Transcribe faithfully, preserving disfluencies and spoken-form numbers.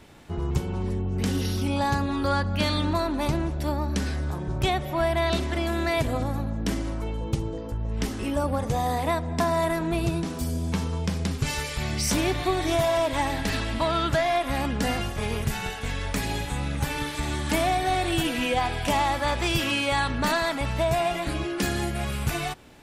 Vigilando aquel momento, aunque fuera el primero, y lo guardara para mí. Si pudiera volver a nacer, te daría cada día amanecer.